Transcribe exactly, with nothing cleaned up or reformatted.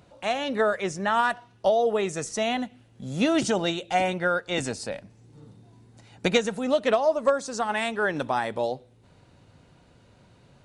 Anger is not always a sin. Usually, anger is a sin. Because if we look at all the verses on anger in the Bible,